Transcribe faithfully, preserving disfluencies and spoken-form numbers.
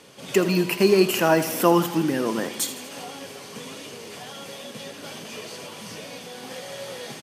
W K H I Salisbury, Maryland.